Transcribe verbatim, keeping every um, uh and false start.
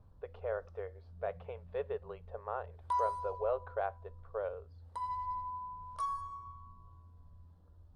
the characters that came vividly to mind from the well-crafted prose.